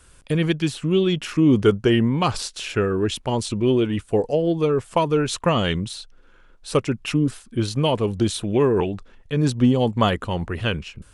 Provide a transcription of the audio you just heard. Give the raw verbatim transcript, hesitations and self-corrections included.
And if it is really true that they must share responsibility for all their father's crimes, such a truth is not of this world and is beyond my comprehension.